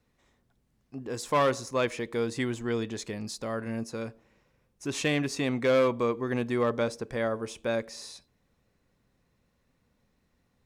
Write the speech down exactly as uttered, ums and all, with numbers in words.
as far as his life shit goes, he was really just getting started, and it's a it's a shame to see him go, but we're going to do our best to pay our respects.